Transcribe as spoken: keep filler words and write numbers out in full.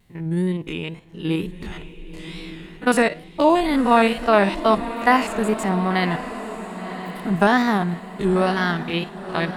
myyntiin liittyen. No se toinen vaihtoehto, tästä sitten semmonen vähän yölämpi tai